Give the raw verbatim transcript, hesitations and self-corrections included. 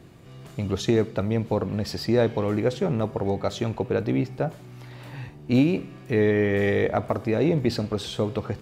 inclusive también por necesidad y por obligación, no por vocación cooperativista. Y eh, a partir de ahí empieza un proceso de autogestión.